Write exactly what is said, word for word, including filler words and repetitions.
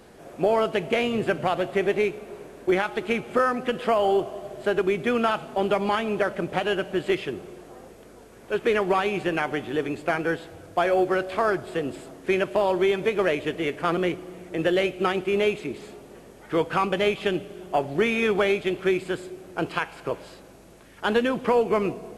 More of the gains in productivity. We have to keep firm control so that we do not undermine their competitive position. There's been a rise in average living standards by over a third since Fianna Fáil reinvigorated the economy in the late nineteen eighties through a combination of real wage increases and tax cuts. And the new programme